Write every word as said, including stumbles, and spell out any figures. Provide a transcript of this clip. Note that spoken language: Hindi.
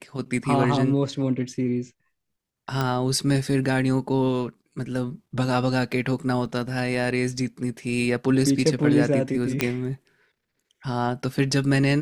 होती थी हाँ हाँ, वर्जन। Most wanted series. हाँ, उसमें फिर गाड़ियों को मतलब भगा भगा के ठोकना होता था, या रेस जीतनी थी, या पुलिस पीछे पीछे पड़ पुलिस जाती थी आती उस थी। गेम में। हाँ, तो फिर जब मैंने